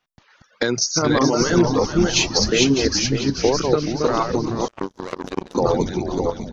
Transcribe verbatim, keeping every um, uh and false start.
En samma momento ci spegne il forte uragano.